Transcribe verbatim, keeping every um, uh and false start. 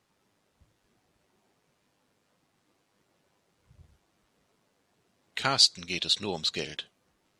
Karsten geht es nur ums Geld.